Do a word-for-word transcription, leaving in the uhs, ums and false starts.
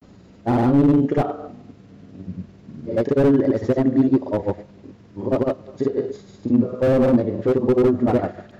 Army Club, Lateral Assembly of Singapore Metro Draft.